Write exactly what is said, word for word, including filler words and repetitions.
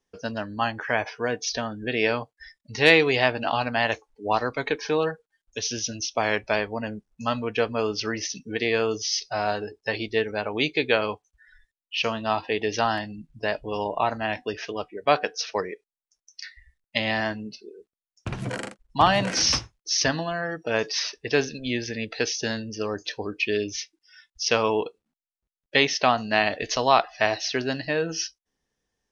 with another Minecraft Redstone video, and today we have an automatic water bucket filler. This is inspired by one of Mumbo Jumbo's recent videos uh, that he did about a week ago, showing off a design that will automatically fill up your buckets for you. And mine's similar, but it doesn't use any pistons or torches, so based on that, it's a lot faster than his.